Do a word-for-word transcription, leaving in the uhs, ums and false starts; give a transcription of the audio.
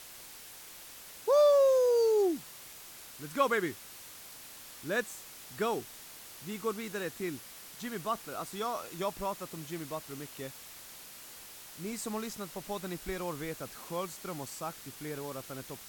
Woo! Let's go baby! Let's go! Vi går vidare till Jimmy Butler. Alltså jag, jag har pratat om Jimmy Butler mycket. Ni som har lyssnat på podden i flera år vet att Sköldström har sagt i flera år att han är topp